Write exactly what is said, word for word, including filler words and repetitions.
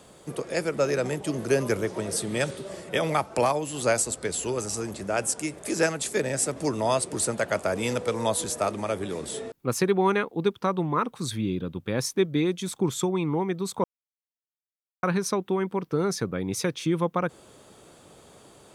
É verdadeiramente um grande reconhecimento, é um aplauso a essas pessoas, essas entidades que fizeram a diferença por nós, por Santa Catarina, pelo nosso estado maravilhoso. Na cerimônia, o deputado Marcos Vieira, do P S D B, discursou em nome dos colegas e ressaltou a importância da iniciativa para